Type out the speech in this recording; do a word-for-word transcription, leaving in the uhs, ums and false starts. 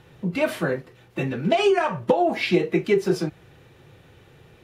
different than the made-up bullshit that gets us in